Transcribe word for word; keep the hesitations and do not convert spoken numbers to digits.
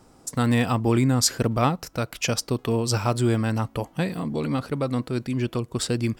stane a bolí nás chrbát, tak často to zahadzujeme na to. Hej, a bolí ma chrbát, no to je tým, že toľko sedím.